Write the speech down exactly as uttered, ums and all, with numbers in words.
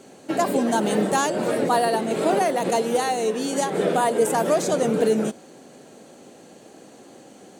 Fundamental para la mejora de la calidad de vida, para el desarrollo de emprendimiento.